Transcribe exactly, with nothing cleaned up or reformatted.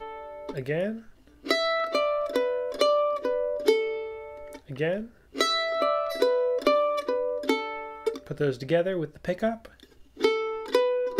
Again. Again. Put those together with the pickup.